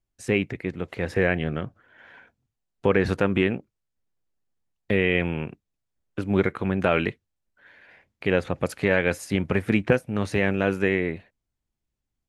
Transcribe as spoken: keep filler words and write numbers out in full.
aceite, que es lo que hace daño, ¿no? Por eso también em, es muy recomendable que las papas que hagas siempre fritas no sean las de